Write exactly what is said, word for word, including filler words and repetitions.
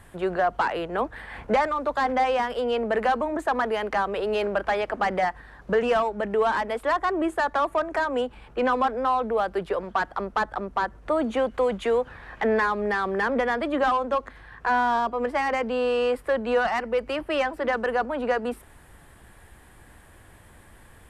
juga Pak Inung. Dan untuk Anda yang ingin bergabung bersama dengan kami, ingin bertanya kepada beliau berdua, Anda silakan bisa telepon kami di nomor nol dua tujuh empat empat empat tujuh tujuh enam enam enam. Dan nanti juga untuk uh, pemirsa yang ada di studio R B T V yang sudah bergabung juga bisa